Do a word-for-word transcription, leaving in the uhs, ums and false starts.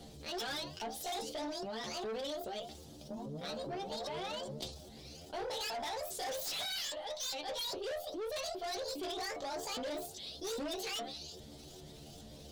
I'm drawing, upstairs filming, I'm reading, like, I'm working, right? Oh my god, that was so sad! Okay, okay, he's, he's having fun, he's putting on both sides, he's, he's,